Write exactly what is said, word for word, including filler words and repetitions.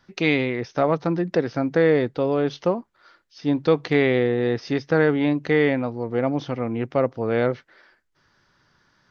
Que está bastante interesante todo esto. Siento que sí estaría bien que nos volviéramos a reunir para poder